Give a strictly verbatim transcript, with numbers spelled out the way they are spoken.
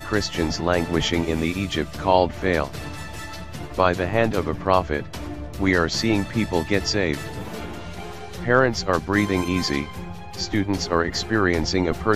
Christians languishing in the Egypt called fail. By the hand of a prophet, we are seeing people get saved. Parents are breathing easy, students are experiencing a